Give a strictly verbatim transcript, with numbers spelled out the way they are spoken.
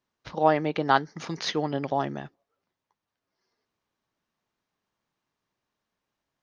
Räume genannten Funktionenräume.